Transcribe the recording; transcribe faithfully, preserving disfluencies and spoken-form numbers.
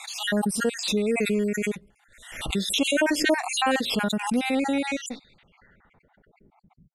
想自己，只是在爱上你。